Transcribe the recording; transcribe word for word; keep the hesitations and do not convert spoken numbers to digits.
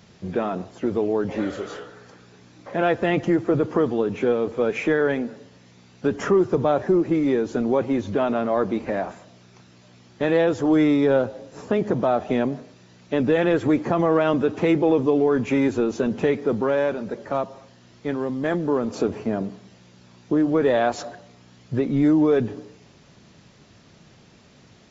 done through the Lord Jesus. And I thank you for the privilege of uh, sharing the truth about who he is and what he's done on our behalf. And as we uh, think about him, and then as we come around the table of the Lord Jesus and take the bread and the cup in remembrance of him, we would ask that you would